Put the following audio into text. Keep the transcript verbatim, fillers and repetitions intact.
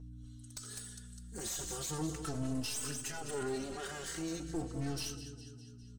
Elle se présente comme une structure de la librairie Ogmios.